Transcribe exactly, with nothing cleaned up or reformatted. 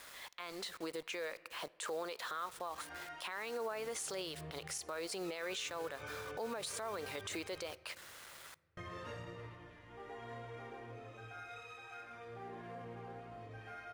and, with a jerk, had torn it half off, carrying away the sleeve and exposing Mary's shoulder, almost throwing her to the deck.